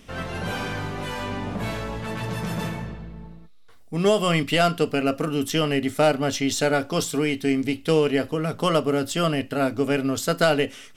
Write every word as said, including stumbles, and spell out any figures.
Un nuovo impianto per la produzione di farmaci sarà costruito in Victoria con la collaborazione tra governo statale,